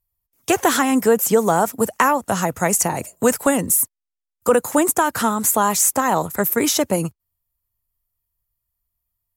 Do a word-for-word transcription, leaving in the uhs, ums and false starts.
Get the high-end goods you'll love without the high price tag with Quince. Go to quince.com slash style for free shipping